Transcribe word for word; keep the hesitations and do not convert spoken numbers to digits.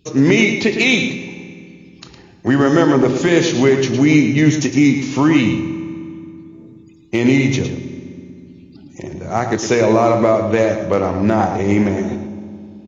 meat to eat. We remember the fish which we used to eat free in Egypt. And I could say a lot about that, but I'm not. Amen.